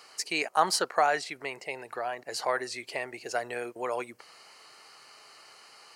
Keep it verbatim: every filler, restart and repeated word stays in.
Ski, I'm surprised you've maintained the grind as hard as you can because I know what all you